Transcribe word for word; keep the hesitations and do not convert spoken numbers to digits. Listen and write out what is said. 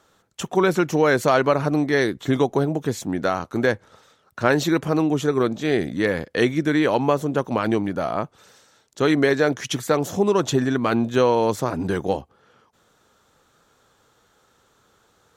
초콜릿을 좋아해서 알바를 하는 게 즐겁고 행복했습니다. 근데 간식을 파는 곳이라 그런지 예, 애기들이 엄마 손 잡고 많이 옵니다. 저희 매장 규칙상 손으로 젤리를 만져서 안 되고